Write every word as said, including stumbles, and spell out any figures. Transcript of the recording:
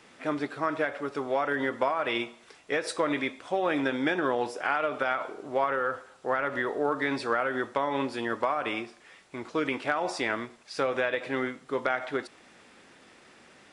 comes in contact with the water in your body, it's going to be pulling the minerals out of that water or out of your organs or out of your bones in your body, including calcium, so that it can go back to its